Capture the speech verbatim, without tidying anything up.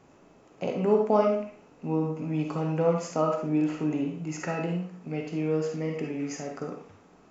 at no point will we condone stuff wilfully discarding materials meant to be recycled